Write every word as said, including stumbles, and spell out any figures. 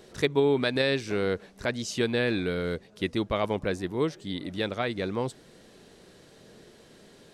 Très beau manège euh, traditionnel euh, qui était auparavant Place des Vosges, qui viendra également